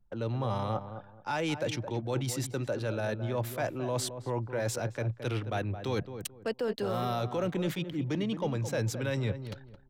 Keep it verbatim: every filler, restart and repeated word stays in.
lemak, air tak cukup, body system tak jalan, your fat loss progress akan terbantut. Betul tu. Ha, korang kena fikir, benda ni common sense sebenarnya.